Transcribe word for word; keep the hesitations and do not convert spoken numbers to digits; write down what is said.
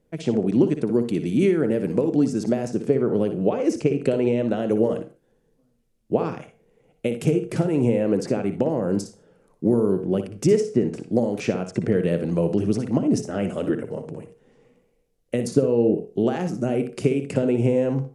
Actually, when we look at the Rookie of the Year and Evan Mobley's this massive favorite, we're like, why is Cade Cunningham nine to one? Why? And Cade Cunningham and Scotty Barnes were like distant long shots compared to Evan Mobley. He was like minus nine hundred at one point. And so last night, Cade Cunningham